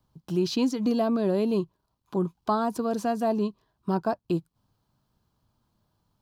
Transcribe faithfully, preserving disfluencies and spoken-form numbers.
कितलींशींच डिलां मेळयलीं, पूण पांच वर्सां जालीं म्हाका एक्